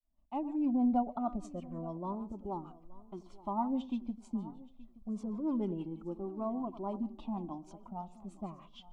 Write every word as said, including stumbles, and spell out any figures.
Every window opposite her along the block, as far as she could see, was illuminated with a row of lighted candles across the sash.